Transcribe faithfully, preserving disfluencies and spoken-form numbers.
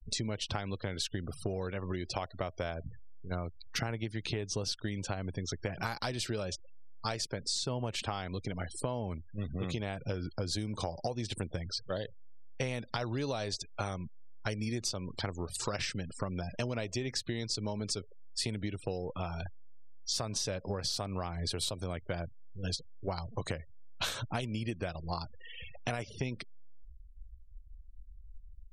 too much time looking at a screen before, and everybody would talk about that, you know, trying to give your kids less screen time and things like that. I, I just realized I spent so much time looking at my phone, mm-hmm. looking at a, a Zoom call, all these different things. Right. And I realized um, I needed some kind of refreshment from that. And when I did experience the moments of seeing a beautiful uh, sunset or a sunrise or something like that, I realized, wow, okay, I needed that a lot. And I think